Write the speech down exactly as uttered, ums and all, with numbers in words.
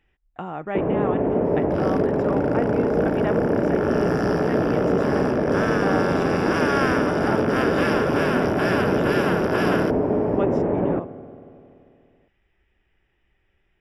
uh, right now, and I um, and so I use I mean, I would use ideas ideas to sort of, um, how how should I do this? How should I change this? What's, you know